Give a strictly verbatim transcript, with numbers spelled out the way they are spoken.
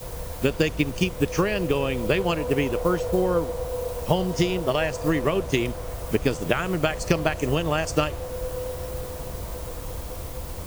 that they can keep the trend going. They want it to be the first four home team, the last three road team, because the Diamondbacks come back and win last night.